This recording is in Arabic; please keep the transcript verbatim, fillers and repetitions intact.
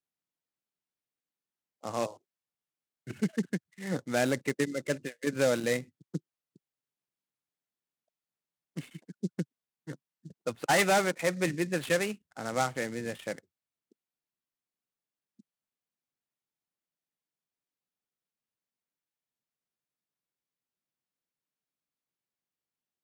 أها. بقى لك كتير ما كلتش بيتزا والّا إيه؟ طب صحيح بقى بتحب البيتزا الشرقي؟ أنا باعشق البيتزا الشرقي.